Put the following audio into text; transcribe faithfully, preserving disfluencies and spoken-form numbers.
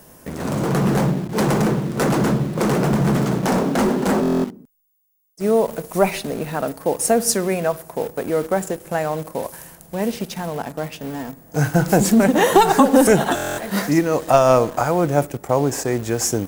Your aggression that you had on court, so serene off court, but your aggressive play on court, where does she channel that aggression now? You know, uh, I would have to probably say just in